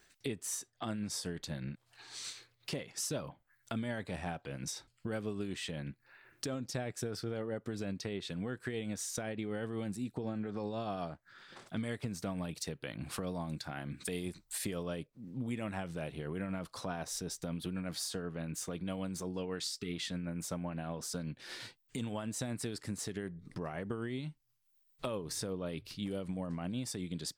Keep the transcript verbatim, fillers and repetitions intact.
It's uncertain. Okay, so America happens. Revolution. Don't tax us without representation. We're creating a society where everyone's equal under the law. Americans don't like tipping for a long time. They feel like we don't have that here. We don't have class systems. We don't have servants. Like no one's a lower station than someone else. And in one sense, it was considered bribery. Oh, so like you have more money, so you can just